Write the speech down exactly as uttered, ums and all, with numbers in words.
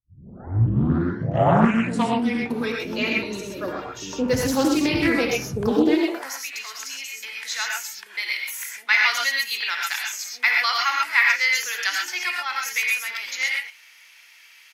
Something quick and easy for lunch. This toasty maker makes golden crispy toasties in just minutes. My husband's even obsessed. I love how compact it is, but it doesn't take up a lot of space in my kitchen.